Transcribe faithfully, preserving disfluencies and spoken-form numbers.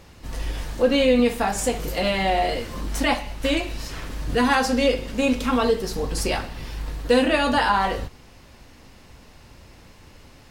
Och det är ungefär sex, eh, trettio. Det här alltså det, det kan vara lite svårt att se. Den röda är